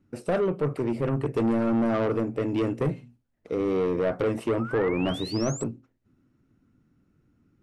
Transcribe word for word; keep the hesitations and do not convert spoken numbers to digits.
arrestarlo porque dijeron que tenía una orden pendiente eh, de aprehensión por un asesinato.